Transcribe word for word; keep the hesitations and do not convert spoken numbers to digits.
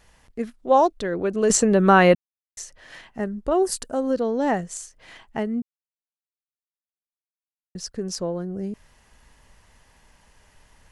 If Walter would listen to my advice and boast a little less, and consolingly,